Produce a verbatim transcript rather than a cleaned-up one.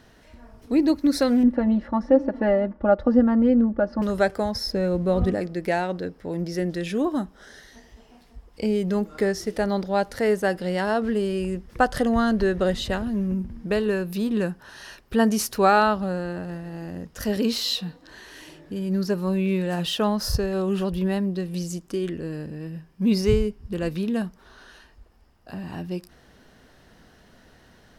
Oui, donc nous sommes une famille française. Ça fait pour la troisième année, nous passons nos vacances au bord du lac de Garde pour une dizaine de jours. Et donc c'est un endroit très agréable et pas très loin de Brescia, une belle ville, plein d'histoires, euh, très riche. Et nous avons eu la chance aujourd'hui même de visiter le musée de la ville euh, avec